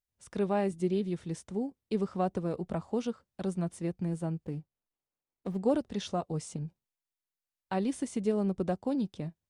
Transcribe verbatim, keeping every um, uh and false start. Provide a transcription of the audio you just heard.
скрывая с деревьев листву и выхватывая у прохожих разноцветные зонты. В город пришла осень. Алиса сидела на подоконнике